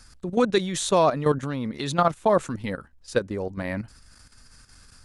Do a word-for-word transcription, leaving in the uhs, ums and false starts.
"The wood that you saw in your dream is not far from here," said the old man.